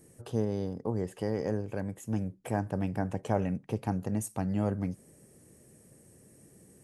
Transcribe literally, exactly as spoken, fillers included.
Que, uy, es que el remix me encanta, me encanta que hablen, que canten español, me